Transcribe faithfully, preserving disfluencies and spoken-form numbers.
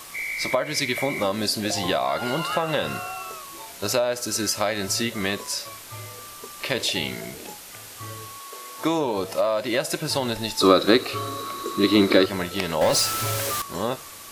Sobald wir sie gefunden haben, müssen wir sie jagen und fangen. Das heißt, es ist Hide and Seek mit Catching. Gut, äh, die erste Person ist nicht so weit weg. Wir gehen gleich einmal hier hinaus. Ja,